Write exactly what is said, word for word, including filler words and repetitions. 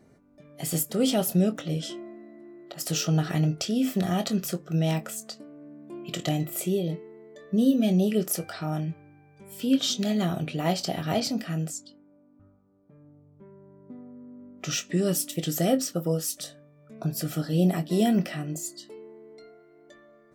Es ist durchaus möglich, dass du schon nach einem tiefen Atemzug bemerkst, wie du dein Ziel, nie mehr Nägel zu kauen, viel schneller und leichter erreichen kannst. Du spürst, wie du selbstbewusst und souverän agieren kannst.